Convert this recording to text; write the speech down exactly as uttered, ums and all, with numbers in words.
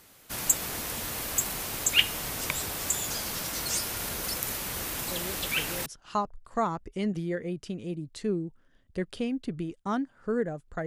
Hop crop in the year eighteen eighty-two, there came to be unheard of prices.